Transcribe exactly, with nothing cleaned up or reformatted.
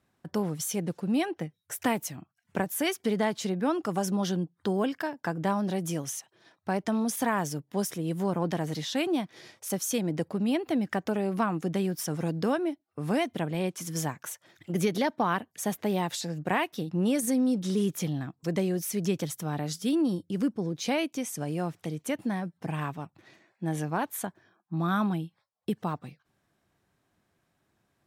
Готовы все документы. Кстати, процесс передачи ребенка возможен только когда он родился. Поэтому сразу после его родоразрешения со всеми документами, которые вам выдаются в роддоме, вы отправляетесь в ЗАГС, где для пар, состоявших в браке, незамедлительно выдают свидетельство о рождении, и вы получаете свое авторитетное право называться мамой и папой.